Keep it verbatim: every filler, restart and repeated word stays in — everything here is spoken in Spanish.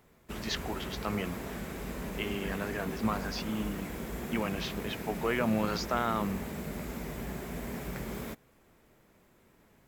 los discursos también eh, a las grandes masas y, y bueno, es, es poco, digamos, hasta